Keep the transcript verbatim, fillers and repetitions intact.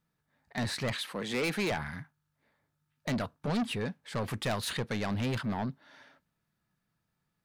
En slechts voor zeven jaar. En dat pontje, zo vertelt schipper Jan Hegeman,